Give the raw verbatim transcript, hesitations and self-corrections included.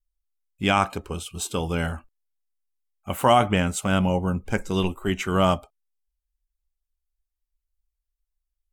The octopus was still there. A frogman swam over and picked the little creature up.